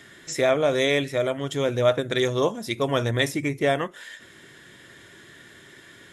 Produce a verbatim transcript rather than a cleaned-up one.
Se habla de él, se habla mucho del debate entre ellos dos, así como el de Messi y Cristiano.